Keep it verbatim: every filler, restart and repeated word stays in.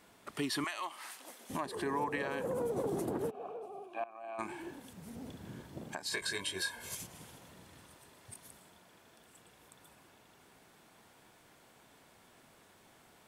a piece of metal, nice clear audio, down around at six inches.